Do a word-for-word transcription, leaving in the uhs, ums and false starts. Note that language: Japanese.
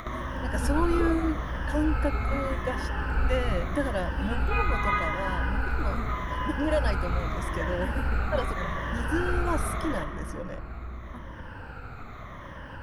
なんかそういう感覚がしてだから潜るのとかは潜るの潜らないと思うんですけどただその水は好きなんですよね。